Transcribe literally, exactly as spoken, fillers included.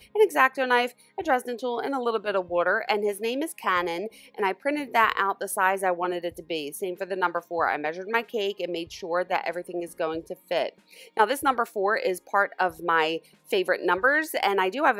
an X-Acto knife, a Dresden tool, and a little bit of water. And his name is Cannon, and I printed that out the size I wanted it to be. Same for the number four. I measured my cake and made sure that everything is going to fit. Now this number four is part of my favorite numbers, and I do have